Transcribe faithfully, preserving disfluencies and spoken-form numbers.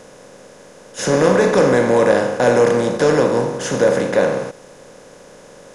Su nombre conmemora al ornitólogo sudafricano.